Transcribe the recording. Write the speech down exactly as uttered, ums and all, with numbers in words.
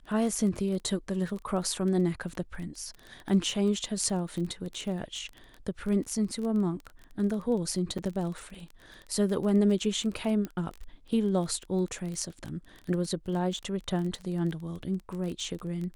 Hyacinthia took the little cross from the neck of the prince, and changed herself into a church, the prince into a monk, and the horse into the belfry, so that when the magician came up, he lost all trace of them, and was obliged to return to the underworld in great chagrin.